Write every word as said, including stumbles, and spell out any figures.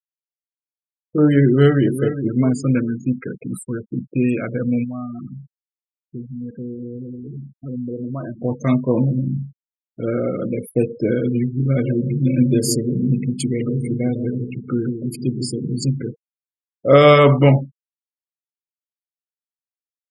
Oui, oui, oui, effectivement, ce sont des musiques euh, qu'il faut écouter à des moments, je dirais, à des moments importants comme euh, les fêtes euh, du village ou bien des cérémonies culturelles du village. euh, Tu peux profiter de ces musiques. Euh, bon,